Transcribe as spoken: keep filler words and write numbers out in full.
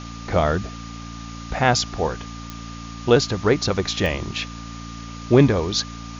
card, passport, list of rates of exchange, windows,